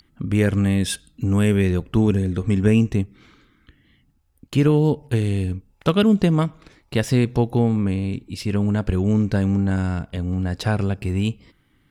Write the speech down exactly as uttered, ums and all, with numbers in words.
viernes nueve de octubre del dos mil veinte, quiero eh, tocar un tema que hace poco me hicieron una pregunta en una, en una charla que di